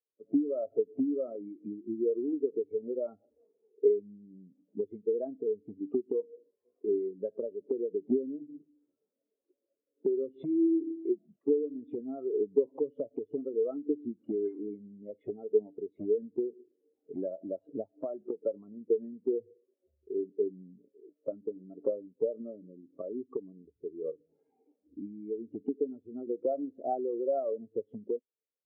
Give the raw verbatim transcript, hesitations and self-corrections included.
afectiva y, y, y de orgullo que genera en los integrantes de este instituto eh, la trayectoria que tiene, pero sí eh, puedo mencionar eh, dos cosas que son relevantes y que en mi accionar como presidente la, las, las palpo permanentemente en, en, tanto en el mercado interno, en el país, como en el exterior. Y el Instituto Nacional de Carnes ha logrado en estos cincuenta